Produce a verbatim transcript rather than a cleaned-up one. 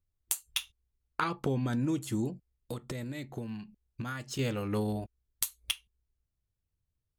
Apple ma nucu otene i kom ma acelo loo.